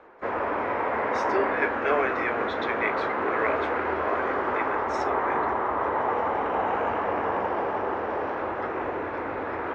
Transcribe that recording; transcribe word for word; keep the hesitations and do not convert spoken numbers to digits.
Still have no idea what to do next with the Raspberry Pi inside.